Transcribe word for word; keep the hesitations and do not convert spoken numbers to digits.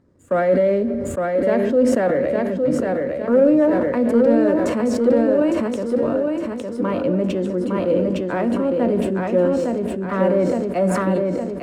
Friday, Friday. It's actually Saturday. It's actually Saturday. Earlier, Saturday. I did a test deploy. Test deploy. My images were too big. I thought that if you just added as added